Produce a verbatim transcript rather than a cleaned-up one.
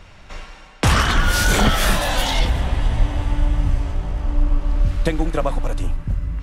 Tengo un trabajo para ti.